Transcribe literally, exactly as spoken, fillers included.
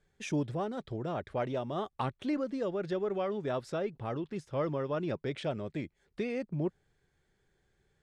શોધવાના થોડા અઠવાડિયામાં આટલી બધી અવરજવરવાળું વ્યાવસાયિક ભાડુતી સ્થળ મળવાની અપેક્ષા નહોતી. તે એક મોટ